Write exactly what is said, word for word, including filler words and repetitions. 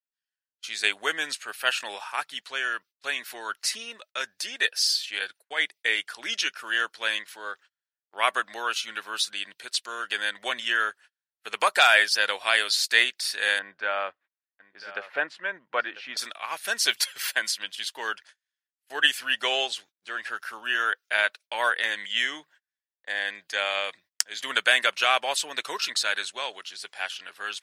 She's a women's professional hockey player playing for Team Adidas. She had quite a collegiate career playing for Robert Morris University in Pittsburgh, and then one year for the Buckeyes at Ohio State, and uh, is a defenseman, but it, she's an offensive defenseman. She scored forty-three goals during her career at R M U, and uh, is doing a bang-up job also on the coaching side as well, which is a passion of hers.